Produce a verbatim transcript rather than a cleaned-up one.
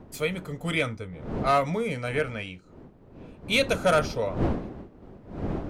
своими конкурентами, а мы, наверное, их. И это хорошо.